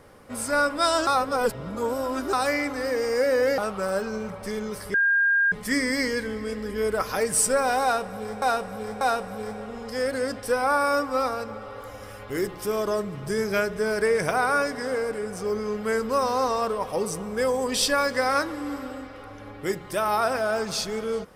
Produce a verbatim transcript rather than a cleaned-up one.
زمان مسنون عيني عملت الخير كتير من غير حساب من غير تمن اترد غدر هاجر ظلم نار حزن وشجن بالتعاشر